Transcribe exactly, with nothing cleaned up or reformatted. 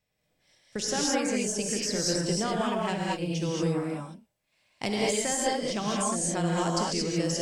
For some reason, the Secret Service did not want him having any jewelry on. And it is said that Johnson had a lot to do with this.